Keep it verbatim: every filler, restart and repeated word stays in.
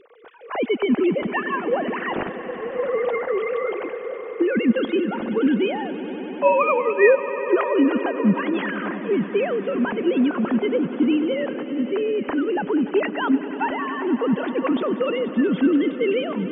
Lorenzo Silva, buenos días. Hoy nos acompaña este autor madrileño amante del thriller. Sí, salvo la policía Camp para encontrarse con los autores los lunes de León.